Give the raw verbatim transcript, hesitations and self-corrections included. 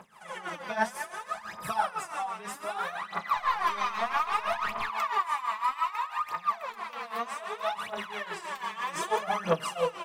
The best cause on this planet. We got five years. It's so wonderful.